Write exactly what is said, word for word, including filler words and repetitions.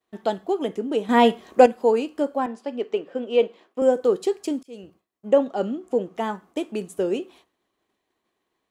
Toàn quốc lần thứ mười hai, Đoàn khối Cơ quan Doanh nghiệp tỉnh Hưng Yên vừa tổ chức chương trình Đông ấm vùng cao Tết biên giới